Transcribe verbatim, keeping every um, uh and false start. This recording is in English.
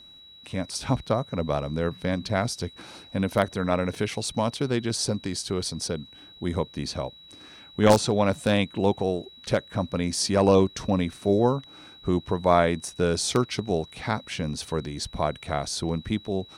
can't stop talking about them. They're fantastic. And in fact, they're not an official sponsor. They just sent these to us and said, we hope these help. We also want to thank local tech company Cielo twenty-four, who provides the searchable captions for these podcasts. So when people